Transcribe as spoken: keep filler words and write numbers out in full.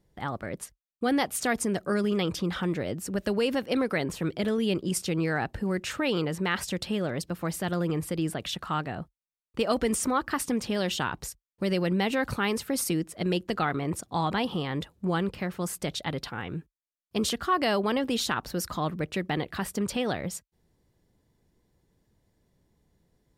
Alberts, one that starts in the early nineteen hundreds with a wave of immigrants from Italy and Eastern Europe who were trained as master tailors before settling in cities like Chicago. They opened small custom tailor shops where they would measure clients for suits and make the garments all by hand, one careful stitch at a time. In Chicago, one of these shops was called Richard Bennett Custom Tailors.